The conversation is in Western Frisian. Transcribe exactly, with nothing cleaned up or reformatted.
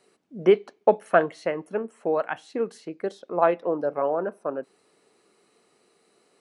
Dit opfangsintrum foar asylsikers leit oan de râne fan it